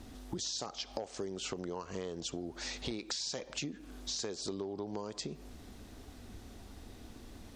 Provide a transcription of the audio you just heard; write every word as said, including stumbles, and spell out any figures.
With such offerings from your hands will he accept you, says the Lord Almighty.